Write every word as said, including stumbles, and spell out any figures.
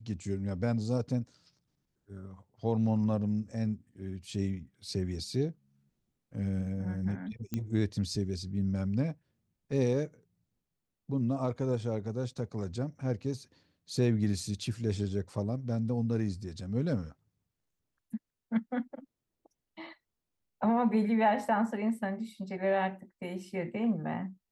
geçiyorum. Ya ben zaten e, hormonlarımın en e, şey seviyesi, e, Hı ne hı. bileyim, üretim seviyesi bilmem ne. E bununla arkadaş arkadaş takılacağım. Herkes sevgilisi çiftleşecek falan. Ben de onları izleyeceğim, öyle mi? Ama belli bir yaştan sonra insanın düşünceleri artık değişiyor değil mi?